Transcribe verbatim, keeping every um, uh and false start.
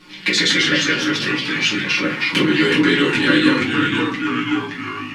Que se se se se se se se se se se se se se se se